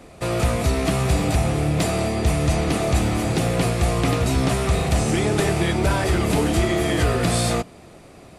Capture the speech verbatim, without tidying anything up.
Been in denial for years.